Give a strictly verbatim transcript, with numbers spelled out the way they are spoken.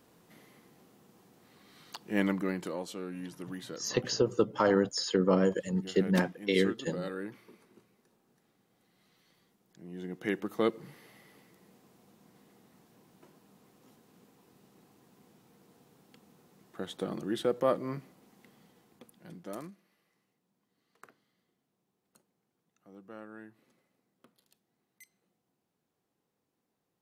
And I'm going to also use the reset button. Six of the pirates survive and kidnap Ayrton. The battery. And using a paper clip. Press down the reset button. And done. Other battery.